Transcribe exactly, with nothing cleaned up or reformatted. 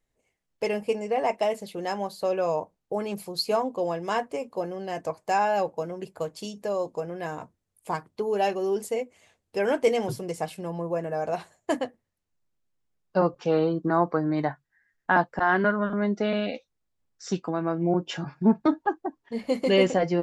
Pero en general acá desayunamos solo una infusión como el mate, con una tostada o con un bizcochito o con una factura, algo dulce, pero no tenemos un desayuno muy bueno, la verdad. Ok, no, pues mira, acá normalmente sí comemos mucho de desayuno.